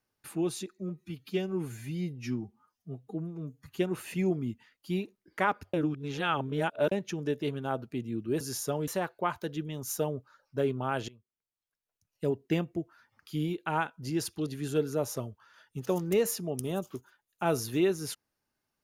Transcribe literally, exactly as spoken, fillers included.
fosse um pequeno vídeo, um, um pequeno filme que capta ante um determinado período. Exposição, isso é a quarta dimensão da imagem, é o tempo que há de visualização. Então, nesse momento, às vezes,